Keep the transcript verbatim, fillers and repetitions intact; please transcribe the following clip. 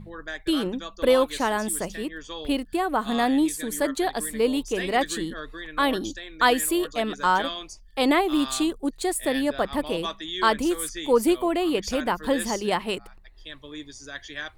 तीन प्रयोगशाळांसहित फिरत्या वाहनांनी सुसज्ज असलेली केंद्राची आणि आय C M R N I V ची उच्चस्तरीय पथके आधीच कोझिकोडे येथे दाखल झाली आहेत.